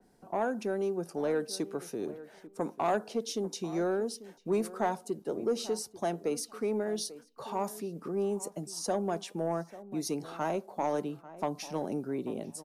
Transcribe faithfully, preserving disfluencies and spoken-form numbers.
Our journey with Laird Superfood. From our kitchen to yours, we've crafted delicious plant-based creamers, coffee, greens, and so much more using high-quality functional ingredients.